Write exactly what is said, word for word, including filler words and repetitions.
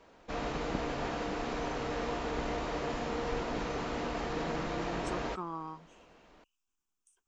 そっか。